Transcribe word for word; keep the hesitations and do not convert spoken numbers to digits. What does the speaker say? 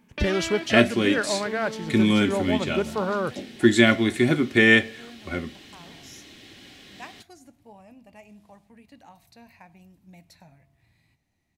Taylor Swift changed athletes oh my God, she's a can learn from woman. each other. Good for her. For example, if you have a pair or have a... That was the poem that I incorporated after having met her.